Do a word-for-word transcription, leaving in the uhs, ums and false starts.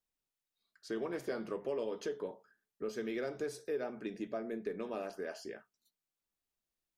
Según este antropólogo checo, los emigrantes eran principalmente nómadas de Asia.